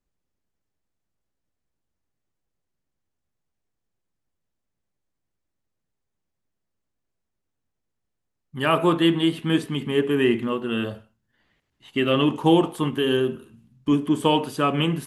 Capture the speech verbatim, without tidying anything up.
Ja gut, eben ich müsste mich mehr bewegen, oder? äh, Ich gehe da nur kurz und äh, du, du solltest ja mindestens